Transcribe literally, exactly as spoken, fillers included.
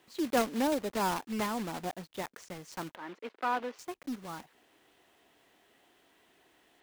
You don't know that our now-mother, as Jack says sometimes, is father's second wife.